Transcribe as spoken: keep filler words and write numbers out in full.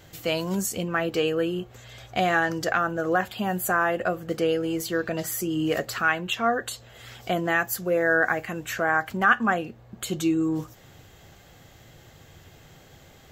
things in my daily. And on the left-hand side of the dailies, you're going to see a time chart. And that's where I kind of track, not my to-do